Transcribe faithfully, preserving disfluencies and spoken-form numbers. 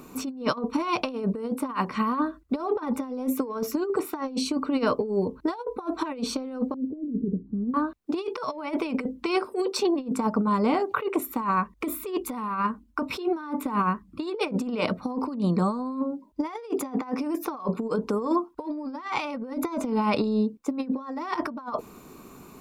ทีนี้โอเพเอเบจ่าค่ะโดบาจาเลสัวสุกไซชุครีโอแล้วปอพาริเชโรปองกุดีค่ะดีตัวเอาไว้เด็กเตะคู่ชินีจากมาเลคริกษากษีจากะพีมาจาดีเลดีเลพอคู่นี้เนาะและลิจาตาคือสอบบูอโตปมูลาเอเบจ่าจะไงจะมีบอลและกระเป๋า